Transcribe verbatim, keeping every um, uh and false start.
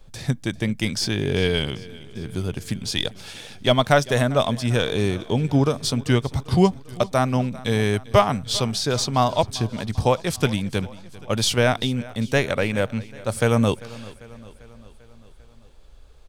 den gængse øh, hvad hedder det, filmseer. Yamakasi, det handler om de her øh, unge gutter, som dyrker parkour, og der er nogle øh, børn, som ser så meget op til dem, at de prøver at efterligne dem. Og desværre en, en dag er der en af dem, der falder ned.